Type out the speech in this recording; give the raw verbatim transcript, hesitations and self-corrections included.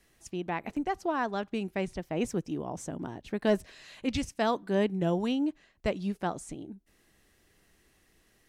feedback. I think that's why I loved being face to face with you all so much, because it just felt good knowing that you felt seen.